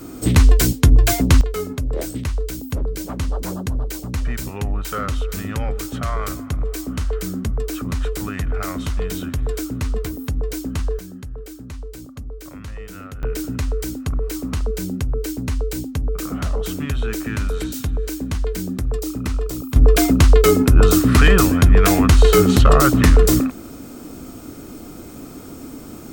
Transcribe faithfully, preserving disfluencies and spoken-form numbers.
People always ask me all the time to explain house music. I mean, uh, house music is uh, is a feeling, you know, it's inside you.